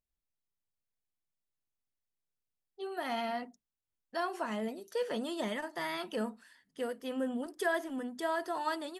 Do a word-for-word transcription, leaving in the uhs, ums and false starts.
Nhưng mà đâu phải là nhất thiết phải như vậy đâu ta, kiểu kiểu thì mình muốn chơi thì mình chơi thôi, nếu như